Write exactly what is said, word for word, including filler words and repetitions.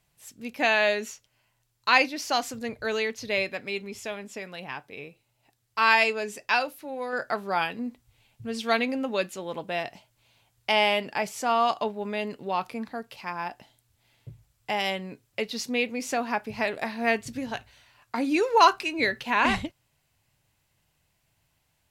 because I just saw something earlier today that made me so insanely happy. I was out for a run, was running in the woods a little bit, and I saw a woman walking her cat, and it just made me so happy. I had to be like, are you walking your cat?